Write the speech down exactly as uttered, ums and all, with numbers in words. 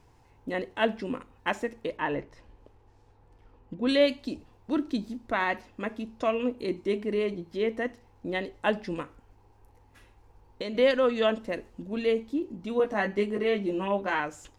yani aljuma aset e alet guleki ɓurki jippaade maki tolno e degreji jeetati yani aljuma e ndeɗo yontere guleki diwata degreji nogas